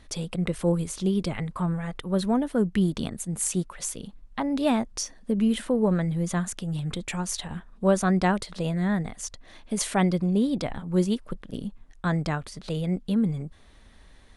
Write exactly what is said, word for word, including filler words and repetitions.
taken before his leader and comrade was one of obedience and secrecy. And yet, the beautiful woman who was asking him to trust her was undoubtedly in earnest. His friend and leader was equally, undoubtedly, and imminent.